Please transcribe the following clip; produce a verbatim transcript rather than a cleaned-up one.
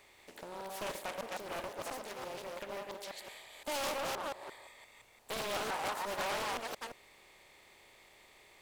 fiesta cultural, o sea, diría yo que no hay muchas. Pero eh, afuera de